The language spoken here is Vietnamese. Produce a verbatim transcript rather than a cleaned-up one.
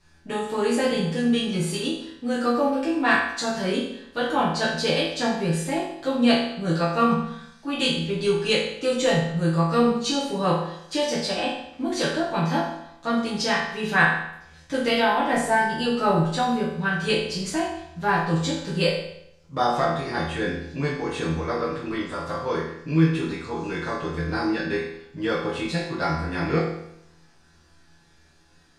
Đối với gia đình thương binh liệt sĩ, người có công với cách mạng cho thấy vẫn còn chậm trễ trong việc xét công nhận người có công. Quy định về điều kiện, tiêu chuẩn người có công chưa phù hợp, chưa chặt chẽ, mức trợ cấp còn thấp, còn tình trạng vi phạm. Thực tế đó đặt ra những yêu cầu trong việc hoàn thiện chính sách và tổ chức thực hiện. Bà Phạm Thị Hải Truyền, nguyên Bộ trưởng Bộ Lao động Thương binh và Xã hội, nguyên Chủ tịch Hội Người cao tuổi Việt Nam nhận định nhờ có chính sách của Đảng và Nhà nước,